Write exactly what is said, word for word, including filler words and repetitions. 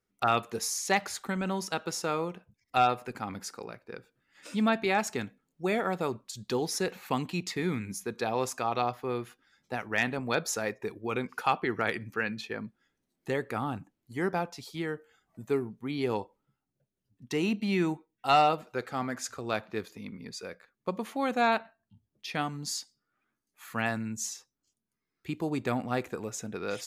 of the Sex Criminals episode of the Comics Collective. You might be asking, where are those dulcet, funky tunes that Dallas got off of that random website that wouldn't copyright infringe him? They're gone. You're about to hear the real debut of the Comics Collective theme music. But before that, chums, friends, people we don't like that listen to this,